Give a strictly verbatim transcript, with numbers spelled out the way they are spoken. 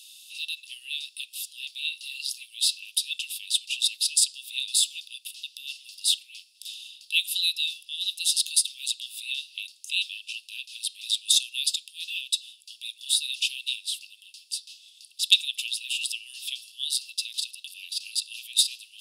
hidden area in Flyme is the recent apps interface, which is accessible via a swipe up from the bottom of the screen. Thankfully though, all of this is customizable via a theme engine that, as Meizu was so nice to point out, will be mostly in Chinese for the moment. Speaking of translations, there are a few holes in the text of the device, as obviously there was